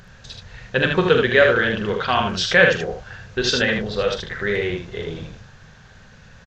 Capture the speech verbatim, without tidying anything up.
and then put them together into a common schedule. This enables us to create a